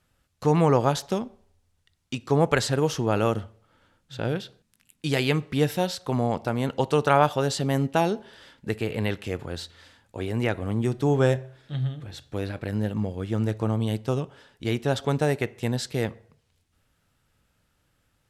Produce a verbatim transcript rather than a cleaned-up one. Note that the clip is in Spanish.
cómo lo gasto y cómo preservo su valor, ¿sabes? Y ahí empiezas como también otro trabajo de ese mental de que, en el que, pues, hoy en día con un YouTube, uh-huh. pues puedes aprender mogollón de economía y todo, y ahí te das cuenta de que tienes que